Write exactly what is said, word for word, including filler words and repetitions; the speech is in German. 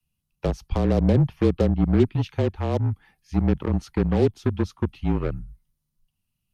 Das Parlament wird dann die Möglichkeit haben, sie mit uns genau zu diskutieren.